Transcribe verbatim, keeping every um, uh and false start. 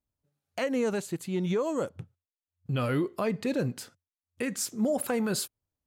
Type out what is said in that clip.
any other city in Europe. No, I didn't. It's more famous